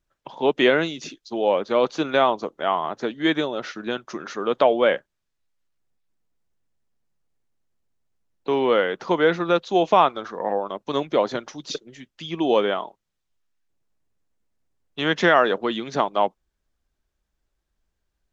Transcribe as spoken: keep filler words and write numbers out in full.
和别人一起做，就要尽量怎么样啊，在约定的时间准时的到位。对，特别是在做饭的时候呢，不能表现出情绪低落的样子，因为这样也会影响到